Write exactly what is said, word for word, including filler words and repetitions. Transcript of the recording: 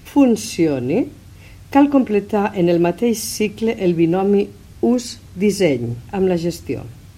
funcioni, cal completar en el mateix cicle el binomi ús-disseny amb la gestió.